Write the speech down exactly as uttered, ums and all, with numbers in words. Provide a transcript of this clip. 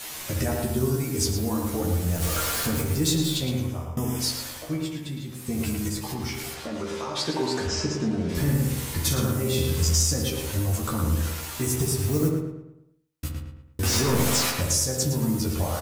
Adaptability is more important than ever. When conditions change without notice, quick strategic thinking is crucial. And with obstacles consistently impending, determination is essential in overcoming them. It's this willing resilience that sets Marines apart.